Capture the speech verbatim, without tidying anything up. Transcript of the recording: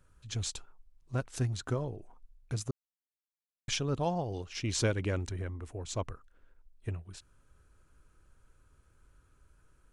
Just let things go, as the shall it all, she said again to him before supper, in a whisper.